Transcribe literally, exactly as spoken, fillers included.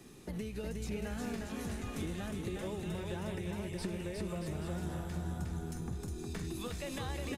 దిగొచ్చిన ఇలాంటి ఓ మగాడి చూడలేవమ్మా ఒకనాటి